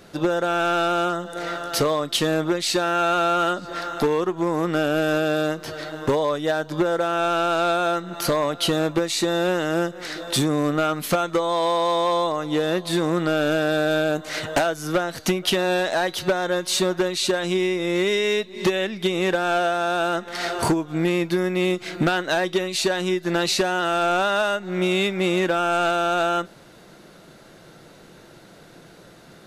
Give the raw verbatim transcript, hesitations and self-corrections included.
برم تا که بشم قربونت، باید برم تا که بشه جونم فدای جونت. از وقتی که اکبرت شده شهید دلگیرم، خوب میدونی من اگه شهید نشم میمیرم.